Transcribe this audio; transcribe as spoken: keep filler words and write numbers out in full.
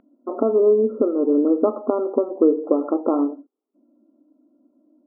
kabiri y'eishomero neeza kutandika omu kwezi kwa kataano.